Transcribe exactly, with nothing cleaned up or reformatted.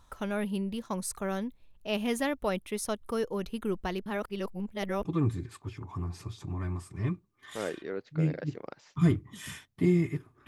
খনৰ হিন্দী সংস্কৰণ এহেজাৰ পঁয়ত্ৰিছতকৈ অধিক ৰূপালী ভাষিক লোকমুদ্ৰাৰ ことについて少しお話しさせてもらいますね。はい、よろしくお願いします。はい。で、えっ